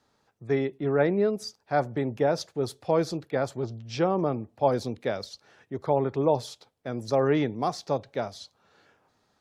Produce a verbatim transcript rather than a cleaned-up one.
The Iranians have been gassed with poisoned gas, with German poisoned gas. You call it Lost and Zareen, mustard gas.